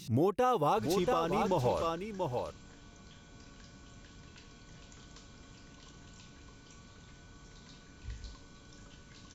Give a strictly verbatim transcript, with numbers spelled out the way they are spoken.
મોટા વાઘછીપાની મહોર.